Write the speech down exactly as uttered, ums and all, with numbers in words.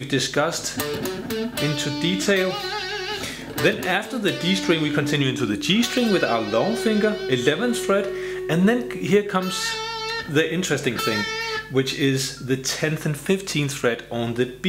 we discussed into detail. Then after the D string we continue into the G string with our long finger, eleventh fret, and then here comes the interesting thing, which is the tenth and fifteenth fret on the B